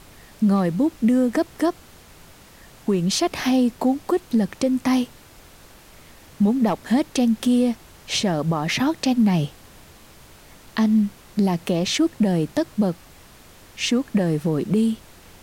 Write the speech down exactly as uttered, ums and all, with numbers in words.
ngòi bút đưa gấp gấp, quyển sách hay cuốn quýt lật trên tay. Muốn đọc hết trang kia, sợ bỏ sót trang này. Anh là kẻ suốt đời tất bật, suốt đời vội đi,